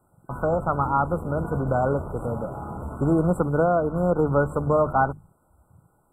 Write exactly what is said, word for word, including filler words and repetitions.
V sama A tuh sebenarnya bisa dibalik gitu. Jadi ini sebenarnya ini reversible card.